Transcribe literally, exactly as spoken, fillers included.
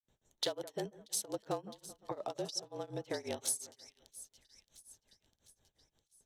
gelatin, silicone, or other similar materials.